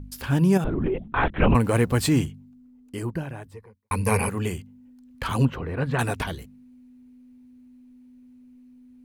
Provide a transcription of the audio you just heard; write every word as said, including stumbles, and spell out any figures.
स्थानीयहरूले आक्रमण गरेपछि एउटा राज्यका कामदारहरूले ठाउँ छोडेर जान थाले।